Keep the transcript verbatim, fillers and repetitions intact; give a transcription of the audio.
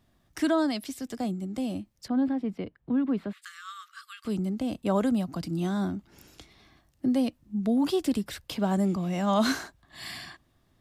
그런 에피소드가 있는데 저는 사실 이제 울고 있었어요. 막 울고 있는데 여름이었거든요. 근데 모기들이 그렇게 많은 거예요.